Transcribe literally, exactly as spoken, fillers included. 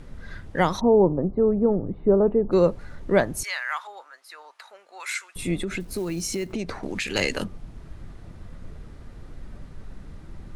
然后我们就用学了这个软件，然后我们就通过数据就是做一些地图之类的。